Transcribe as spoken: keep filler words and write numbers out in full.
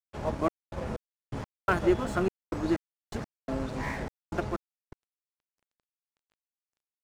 दिएको संगीत बुझे